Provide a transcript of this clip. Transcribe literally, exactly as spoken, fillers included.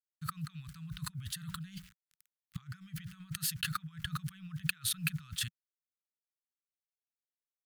ଶିକ୍ଷକଙ୍କ ମତାମତକୁ ବିଚାରକୁ ନେଇ ଆଗାମୀ ପିତାମାତା ଶିକ୍ଷକ ବୈଠକ ପାଇଁ ମୁଁ ଟିକେ ଆଶଙ୍କିତ ଅଛି।